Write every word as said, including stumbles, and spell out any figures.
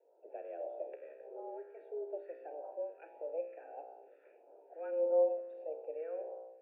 No, este asunto se zanjó hace décadas, cuando se creó